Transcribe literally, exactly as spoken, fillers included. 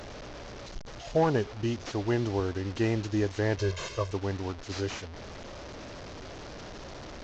Hornet beat to windward and gained the advantage of the windward position.